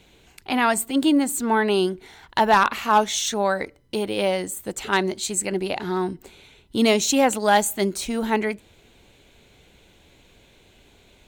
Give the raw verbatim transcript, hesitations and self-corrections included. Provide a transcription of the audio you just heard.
And I was thinking this morning about how short it is, the time that she's going to be at home. You know, she has less than two hundred